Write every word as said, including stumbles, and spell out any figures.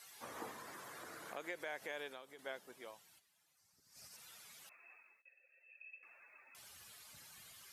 I'll get back at it and I'll get back with y'all.